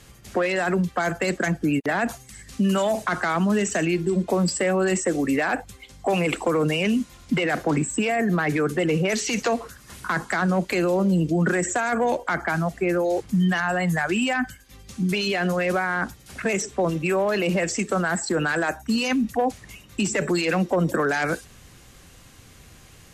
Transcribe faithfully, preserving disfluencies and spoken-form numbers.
puede dar un parte de tranquilidad. No acabamos de salir de un consejo de seguridad con el coronel de la policía, el mayor del ejército. Acá no quedó ningún rezago, acá no quedó nada en la vía. Villanueva respondió, el Ejército Nacional, a tiempo y se pudieron controlar